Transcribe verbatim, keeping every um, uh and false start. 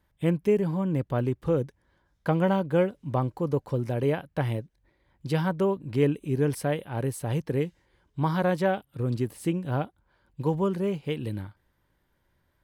ᱮᱱᱛᱮ ᱨᱮᱦᱚᱸ ᱱᱮᱯᱟᱞᱤ ᱯᱷᱟᱹᱫᱽ ᱠᱟᱝᱲᱟ ᱜᱟᱲ ᱵᱟᱝᱠᱚ ᱫᱚᱠᱷᱚᱞ ᱫᱟᱲᱮᱭᱟᱜ ᱛᱟᱦᱮᱸᱫ, ᱡᱟᱦᱟᱸ ᱫᱚ ᱜᱮᱞ ᱤᱨᱟᱹᱞ ᱥᱟᱭ ᱟᱨᱮ ᱥᱟᱹᱦᱤᱛ ᱨᱮ ᱢᱚᱦᱟᱨᱟᱡᱟ ᱨᱚᱧᱡᱤᱛ ᱥᱤᱝ ᱟᱜ ᱜᱚᱵᱚᱞ ᱨᱮ ᱦᱮᱡ ᱞᱮᱱᱟ ᱾